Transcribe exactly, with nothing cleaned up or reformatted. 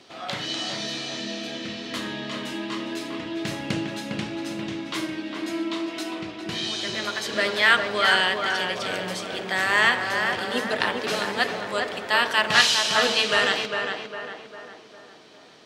Terima kasih banyak buat D C D C Emosi kita. Ini berarti banget buat kita karena tahun Ibarat.